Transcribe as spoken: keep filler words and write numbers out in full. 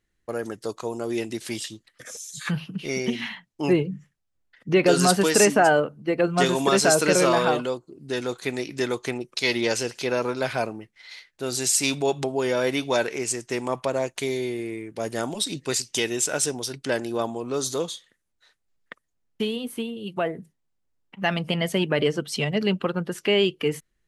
Por ahí me toca una bien difícil. Eh, mm, Sí, llegas entonces, más pues sí, estresado, llegas más llego más estresado que estresado de relajado. lo, de lo que, ne- de lo que ne- quería hacer, que era relajarme. Entonces sí, vo- vo- voy a averiguar ese tema para que vayamos y pues si quieres hacemos el plan y vamos los dos. Sí, sí, igual. También tienes ahí varias opciones. Lo importante es que dediques